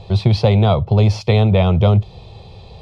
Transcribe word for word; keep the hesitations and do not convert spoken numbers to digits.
who say no. Police stand down, don't